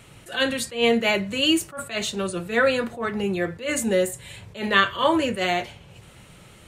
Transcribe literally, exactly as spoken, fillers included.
Understand that these professionals are very important in your business, and not only that,